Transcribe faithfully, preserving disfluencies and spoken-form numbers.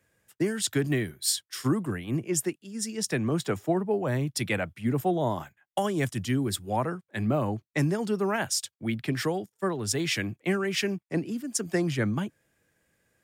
There's good news. TruGreen is the easiest and most affordable way to get a beautiful lawn. All you have to do is water and mow, and they'll do the rest. Weed control, fertilization, aeration, and even some things you might